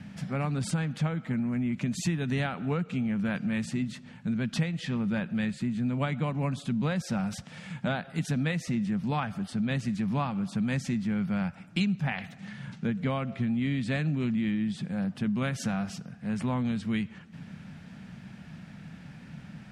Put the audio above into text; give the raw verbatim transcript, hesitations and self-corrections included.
But on the same token, when you consider the outworking of that message and the potential of that message and the way God wants to bless us, uh, it's a message of life, it's a message of love, it's a message of uh, impact that God can use and will use uh, to bless us as long as we